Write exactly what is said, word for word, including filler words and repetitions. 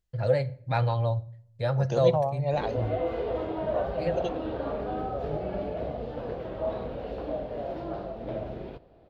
Thử đi, bao ngon luôn. Kiểu ông Ủa, phải tưởng biết tô cái, nghe lại rồi. cái